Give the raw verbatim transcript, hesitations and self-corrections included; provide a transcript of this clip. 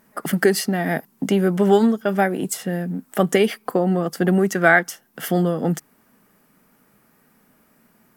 of een kunstenaar die we bewonderen, waar we iets uh, van tegenkomen wat we de moeite waard vonden om te